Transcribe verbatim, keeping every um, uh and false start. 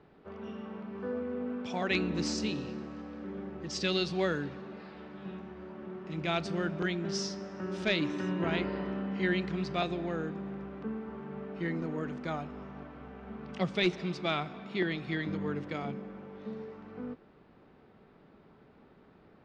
parting the sea. It's still His Word. And God's Word brings faith, right? Hearing comes by the Word. Hearing the Word of God. Or faith comes by hearing, hearing the Word of God.